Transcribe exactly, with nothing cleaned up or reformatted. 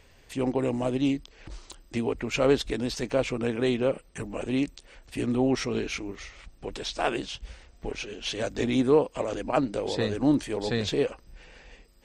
con el Madrid, digo, tú sabes que en este caso Negreira, el Madrid, haciendo uso de sus potestades, pues eh, se ha adherido a la demanda o sí, a la denuncia o lo sí. que sea.